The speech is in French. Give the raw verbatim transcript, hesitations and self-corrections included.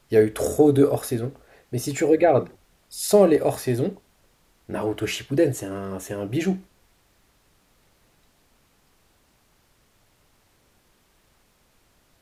Il y a eu trop de hors-saison. Mais si tu regardes sans les hors-saison, Naruto Shippuden, c'est un, c'est un bijou.